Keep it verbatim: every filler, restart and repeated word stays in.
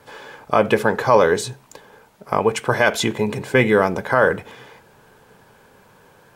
of different colors, uh, which perhaps you can configure on the card.